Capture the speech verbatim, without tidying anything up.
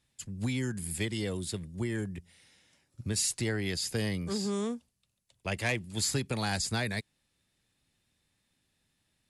weird videos of weird, mysterious things. Mm-hmm. Like I was sleeping last night and I